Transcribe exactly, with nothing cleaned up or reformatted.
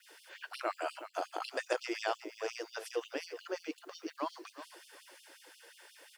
I don't know. Uh, maybe that may be out of the way in left field. Maybe I may be completely wrong.